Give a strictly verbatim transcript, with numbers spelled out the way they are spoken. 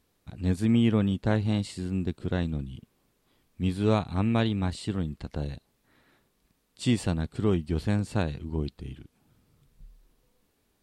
ネズミ色に大変沈んで暗いのに、水はあんまり真っ白にたたえ、小さな黒い漁船さえ動いている。